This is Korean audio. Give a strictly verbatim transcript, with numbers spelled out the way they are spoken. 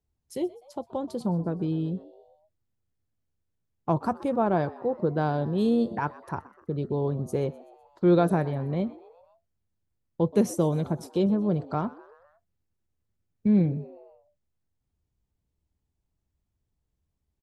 첫 번째 정답이 어, 카피바라였고, 그 다음이 낙타, 그리고 이제 불가사리였네. 어땠어? 오늘 같이 게임 해보니까. 음,